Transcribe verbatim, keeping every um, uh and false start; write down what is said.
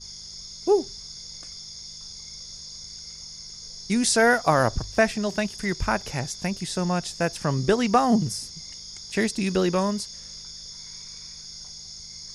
Woo! You, sir, are a professional. Thank you for your podcast. Thank you so much. That's from Billy Bones. Cheers to you, Billy Bones.